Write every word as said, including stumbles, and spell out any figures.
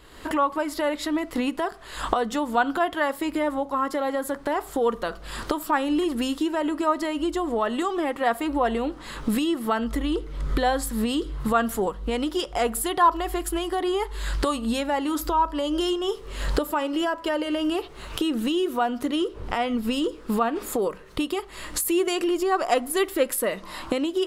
Clockwise direction में three तक, और जो वन का ट्रैफिक है वो कहाँ चला जा सकता है, फोर तक। तो फाइनली वी की वैल्यू क्या हो जाएगी, जो वॉल्यूम है traffic volume we one three plus we one four, यानी कि एग्जिट आपने फिक्स नहीं करी है तो ये वैल्यूज़ तो आप लेंगे ही नहीं। तो फाइनली आप क्या ले लेंगे कि we one three and we one four, ठीक है। सी देख लीजिए, अब एग्जिट फिक्स है, यानी कि